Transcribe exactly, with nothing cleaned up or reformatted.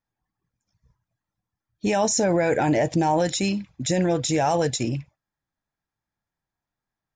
He also wrote on ethnology, general geology.